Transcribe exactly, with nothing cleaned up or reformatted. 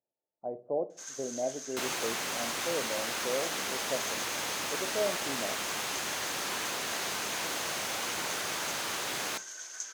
I thought they navigated based on pheromone trails or something, but apparently not.